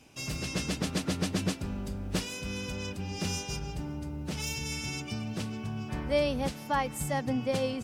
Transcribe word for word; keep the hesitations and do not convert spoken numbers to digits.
They had fight seven days